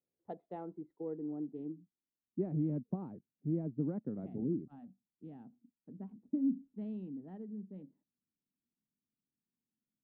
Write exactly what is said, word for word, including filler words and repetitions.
touchdowns he scored in one game? Yeah, he had five. He has the record, okay, I believe. Five. Yeah, but that's insane. That is insane.